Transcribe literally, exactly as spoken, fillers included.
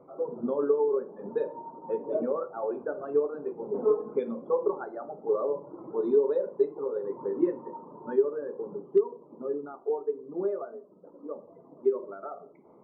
No logro entender. El Señor, ahorita no hay orden de conducción que nosotros hayamos podido, podido ver dentro del expediente. No hay orden de conducción, no hay una orden nueva de citación. Quiero aclararlo.